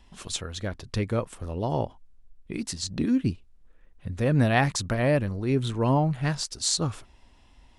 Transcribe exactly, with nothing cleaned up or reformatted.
Officer has got to take up for the law. It's his duty, and them that acts bad and lives wrong has to suffer.